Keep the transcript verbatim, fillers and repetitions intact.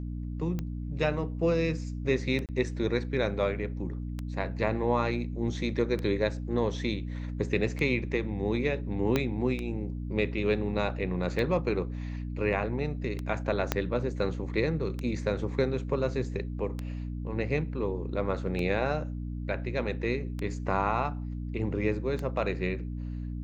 tú ya no puedes decir estoy respirando aire puro. O sea, ya no hay un sitio que tú digas, no, sí, pues tienes que irte muy, a- muy, muy metido en una, en una selva, pero realmente hasta las selvas están sufriendo y están sufriendo es por las, este, por un ejemplo, la Amazonía prácticamente está en riesgo de desaparecer